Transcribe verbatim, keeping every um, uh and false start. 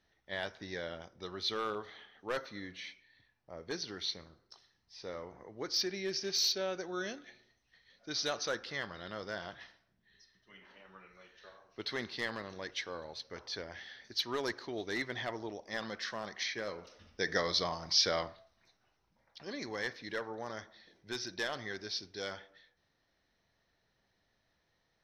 at the uh, the Reserve Refuge uh, Visitor Center. So, what city is this uh, that we're in? This is outside Cameron. I know that. It's between Cameron and Lake Charles. Between Cameron and Lake Charles, but uh, it's really cool. They even have a little animatronic show that goes on. So, anyway, if you'd ever want to visit down here, this would. Uh,